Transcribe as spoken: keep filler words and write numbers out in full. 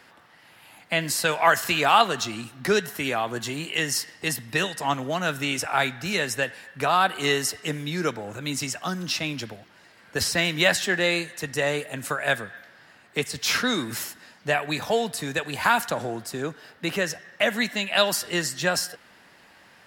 And so our theology, good theology, is, is built on one of these ideas that God is immutable. That means he's unchangeable. The same yesterday, today, and forever. It's a truth that we hold to, that we have to hold to, because everything else is just